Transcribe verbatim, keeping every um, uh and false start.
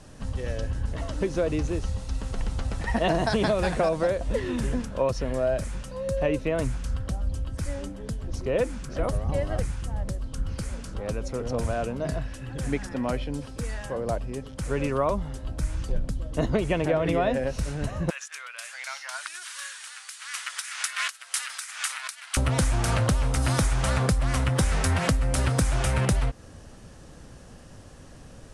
Yeah. Whose idea is this? You're the culprit. Awesome work. How are you feeling? Scared. Scared? Yourself? Scared but excited. Yeah, that's what it's all about, isn't it? Mixed emotion. Yeah. That's what we like to hear. Ready to roll? Yeah. Are you going to go anyway? Yeah. Let's do it, eh? Bring it on, guys.